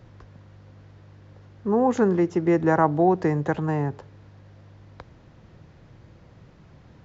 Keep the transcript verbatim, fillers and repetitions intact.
нужен ли тебе для работы интернет